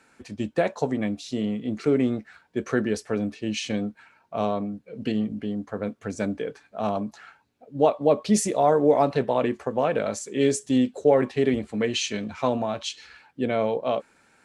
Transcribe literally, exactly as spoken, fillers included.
to detect COVID nineteen, including the previous presentation um, being, being pre presented. Um, what, what P C R or antibody provide us is the qualitative information, how much, you know, uh,